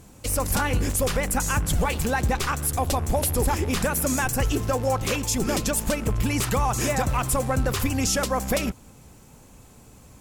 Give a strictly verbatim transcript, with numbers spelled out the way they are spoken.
So tight, so better act right like the acts of apostle. It doesn't matter if the world hates you, just pray to please God, yeah. The author and the finisher of faith.